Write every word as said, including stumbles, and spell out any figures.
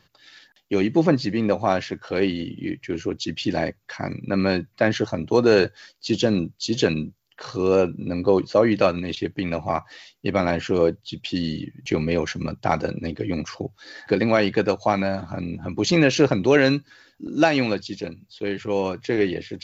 有一部分疾病的话是可以就是说 G P 来看，那么但是很多的急诊急诊科能够遭遇到的那些病的话，一般来说 G P 就没有什么大的那个用处。另外一个的话呢，很很不幸的是很多人滥用了急诊，所以说这个也是